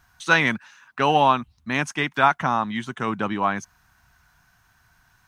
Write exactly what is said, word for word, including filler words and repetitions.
saying, go on manscaped dot com, use the code W I N C.